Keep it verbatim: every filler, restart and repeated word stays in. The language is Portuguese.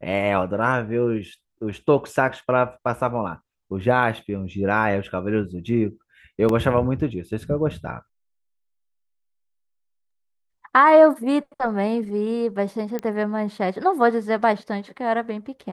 É, eu adorava ver os, os tokusatsu que passavam lá. O Jaspion, o Jiraiya, os Cavaleiros do Zodíaco. Eu gostava muito disso, isso que eu gostava. Ah, eu vi também, vi bastante a T V Manchete. Não vou dizer bastante, porque eu era bem pequena.